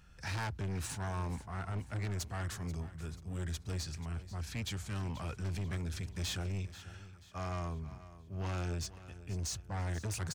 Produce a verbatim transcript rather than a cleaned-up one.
happened from, I, I'm, I get inspired from the, the weirdest places. My, my feature film, uh, La Vie Magnifique de Charlie, um, was inspired, it was like a